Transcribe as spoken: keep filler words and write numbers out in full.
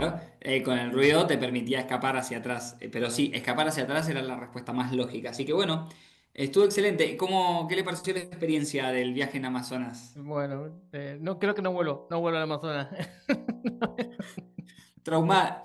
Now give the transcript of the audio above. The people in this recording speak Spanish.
Eh, con el ruido te permitía escapar hacia atrás. Eh, pero sí, escapar hacia atrás era la respuesta más lógica. Así que bueno, estuvo excelente. ¿Cómo, qué le pareció la experiencia del viaje en Amazonas? Bueno, eh, no creo que no vuelo, no vuelo al Amazonas. Trauma,